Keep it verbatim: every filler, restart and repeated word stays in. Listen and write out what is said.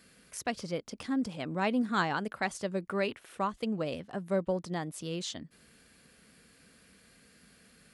expected it to come to him riding high on the crest of a great frothing wave of verbal denunciation.